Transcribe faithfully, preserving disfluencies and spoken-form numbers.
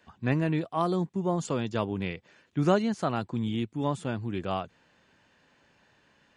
နိုင်ငံတွေအားလုံးပူးပေါင်းဆောင်ရွက်ကြဖို့နဲ့လူသားချင်းစာနာကူညီရေးပူးပေါင်းဆောင်ရွက်မှုတွေက